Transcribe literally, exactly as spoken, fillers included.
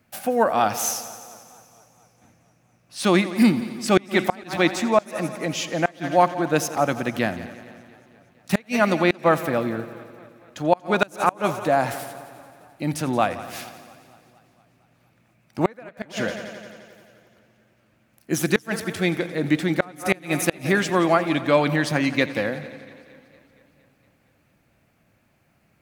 for us. So he, so he could find his way to us and, and, and actually walk with us out of it again. Taking on the weight of our failure to walk with us out of death into life. The way that I picture it is the difference between, between God standing and saying, here's where we want you to go and here's how you get there.